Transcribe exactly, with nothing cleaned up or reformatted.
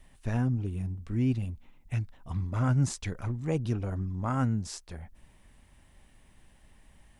family and breeding, and a monster, a regular monster.